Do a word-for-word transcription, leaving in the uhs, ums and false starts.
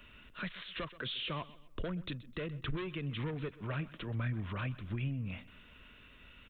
I struck a sharp-pointed dead twig and drove it right through my right wing.